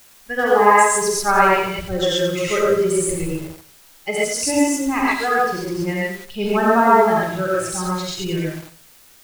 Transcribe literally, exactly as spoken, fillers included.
But alas, his pride and pleasure were shortly dissipated, as the strings and acts relative to him came one by one to her astonished ear.